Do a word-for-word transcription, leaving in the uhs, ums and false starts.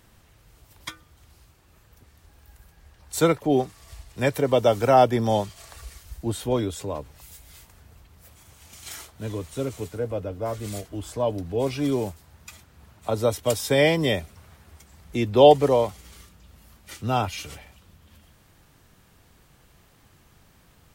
Crkvu ne treba da gradimo u svoju slavu, nego crkvu treba da gradimo u slavu Božiju, a za spasenje i dobro naše.